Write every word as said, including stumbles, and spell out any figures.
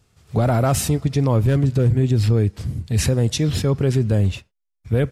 Guarará, cinco de novembro de dois mil e dezoito. Excelentíssimo senhor presidente, venho